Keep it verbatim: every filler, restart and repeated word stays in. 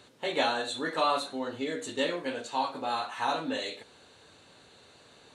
Hey guys, Rick Osborne here. Today we're going to talk about how to make